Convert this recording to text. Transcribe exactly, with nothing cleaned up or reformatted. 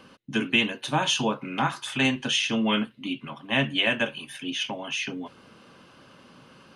Der binne twa soarten nachtflinters sjoen dy't noch net earder yn Fryslân sjoen.